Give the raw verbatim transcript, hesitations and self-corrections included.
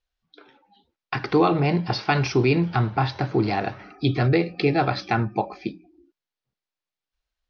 Actualment es fan sovint amb pasta fullada i també queda bastant poc fi.